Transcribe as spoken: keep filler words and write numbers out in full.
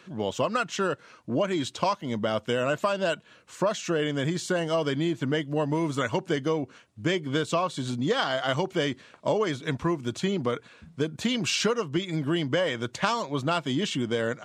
Bowl. So I'm not sure what he's talking about there. And I find that frustrating that he's saying, oh, they need to make more moves, and I hope they go big this offseason. Yeah, I hope they always improve the team, but the team should have beaten Green Bay. The talent was not the issue there. And